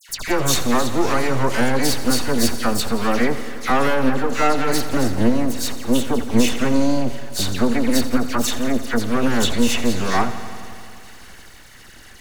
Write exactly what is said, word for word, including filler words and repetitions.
Svatbu a jeho éry jsme se distancovali, ale nedokázali jsme změnit způsob myšlení z doby, kdy jsme patřili k takzvané říši zla,